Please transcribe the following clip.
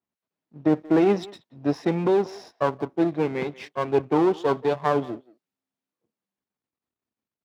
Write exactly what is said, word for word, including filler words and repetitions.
They placed the symbols of the pilgrimage on the doors of their houses.